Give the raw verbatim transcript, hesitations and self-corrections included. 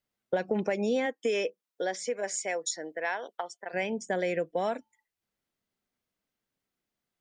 La companyia té la seva seu central als terrenys de l'aeroport